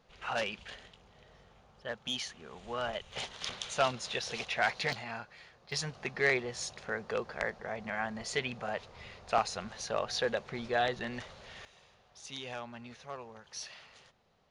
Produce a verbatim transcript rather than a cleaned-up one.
pipe. Is that beastly or what? Sounds just like a tractor now. Which isn't the greatest for a go-kart riding around the city, but it's awesome. So I'll start up for you guys and see how my new throttle works.